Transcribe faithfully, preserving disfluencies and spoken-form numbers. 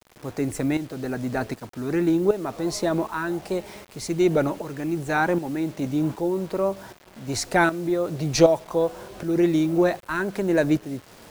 potenziamento della didattica plurilingue, ma pensiamo anche che si debbano organizzare momenti di incontro, di scambio, di gioco plurilingue anche nella vita di